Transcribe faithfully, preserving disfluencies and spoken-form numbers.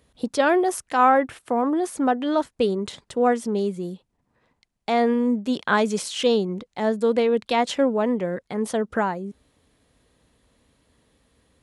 He turned a scarred, formless muddle of paint towards Maisie, and the eyes strained as though they would catch her wonder and surprise.